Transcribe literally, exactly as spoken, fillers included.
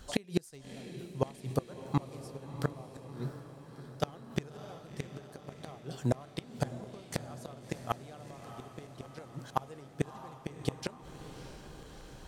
ஆஸ்திரேலிய செய்திகள் வாசிப்பவர் மகேஸ்வரன் பிரபாகரன். தான் பிரதமராக தேர்ந்தெடுக்கப்பட்டால் நாட்டின் பன்முக கலாச்சாரத்தின் அடையாளமாக இருப்பேன் என்றும் அதனை பிரதிபலிப்பேன் என்றும்